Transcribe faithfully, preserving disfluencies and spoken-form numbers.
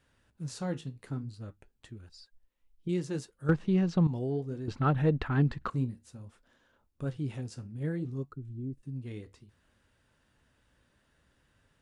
The sergeant comes up to us. He is as earthy as a mole that has not had time to clean itself, but he has a merry look of youth and gaiety.